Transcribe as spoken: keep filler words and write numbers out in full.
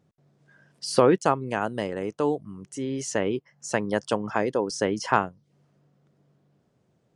水浸眼眉你都唔知死，成日仲喺度死撐